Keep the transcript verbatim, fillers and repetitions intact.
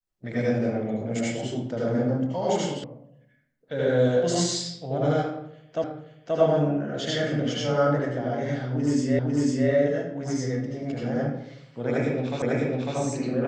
بجد أنا م مش مبسوط تمامًا، هو مش مبسوط. آآ بُص، هو أنا طب طبعًا أنا شايف إن برشلونة عملت اللي عليها وزيا وزيادة وزيادتين كمان، ولكن من حظ ولكن من حظي كمان